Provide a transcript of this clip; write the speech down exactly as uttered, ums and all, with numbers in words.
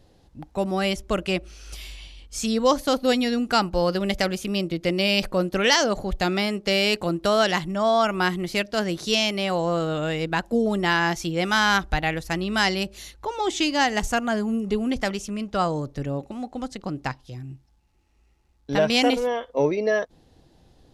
cómo es, porque si vos sos dueño de un campo o de un establecimiento y tenés controlado justamente con todas las normas, ¿no es cierto?, de higiene o eh, vacunas y demás para los animales, ¿cómo llega la sarna de un, de un establecimiento a otro? ¿Cómo, cómo se contagian? La sarna es... ovina